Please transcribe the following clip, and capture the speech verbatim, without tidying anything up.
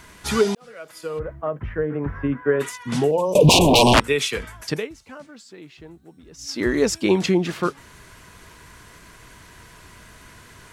to another episode of Trading Secrets More Than Money Edition. Today's conversation will be a serious game changer for